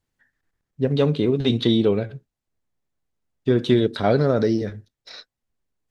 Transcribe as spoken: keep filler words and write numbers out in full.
giống giống kiểu tiên tri rồi đó. Chưa chưa kịp thở nữa là đi à.